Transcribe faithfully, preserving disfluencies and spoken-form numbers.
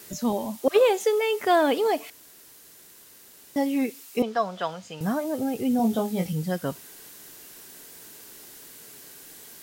没错，我也是那个，因为再去运动中心，然后因为因为运动中心的停车格